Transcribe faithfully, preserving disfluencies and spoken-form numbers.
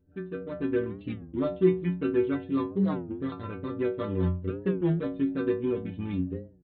cât se poate de lucid, la ce există deja și la cum am putea arăta viața noastră, când toate acestea devin obișnuite.